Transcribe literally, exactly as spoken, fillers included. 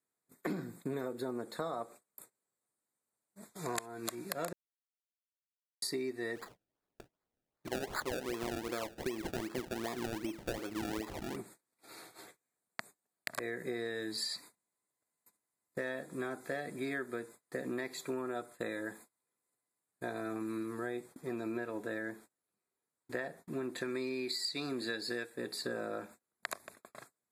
nubs on the top. On the other, see that that's slightly rounded off too, so I'm thinking that may be part of the issue. There is that, not that gear, but that next one up there, um, right in the middle there. That one to me seems as if it's a